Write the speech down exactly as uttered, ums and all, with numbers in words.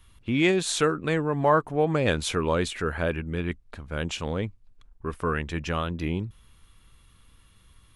"He is certainly a remarkable man," Sir Leicester had admitted conventionally, referring to John Dene.